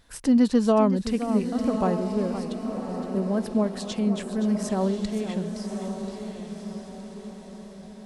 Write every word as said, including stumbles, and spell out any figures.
extended his arm and taking the other by the wrist. They once more exchanged friendly salutations.